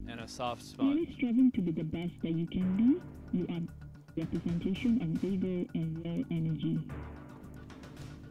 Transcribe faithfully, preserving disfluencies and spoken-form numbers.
and a soft spot. You're striving to be the best that you can be. You are representation of vigor and rare energy.